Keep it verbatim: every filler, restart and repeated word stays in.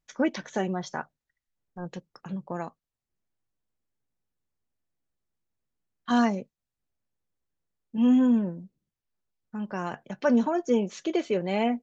すごいたくさんいました。あのと、あの頃。はい。うん。なんか、やっぱり日本人好きですよね。